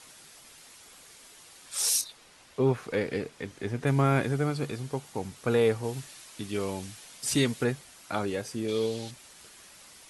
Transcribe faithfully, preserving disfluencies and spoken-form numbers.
Uf, eh, eh, e- ese tema, ese tema es, es un poco complejo y yo siempre había sido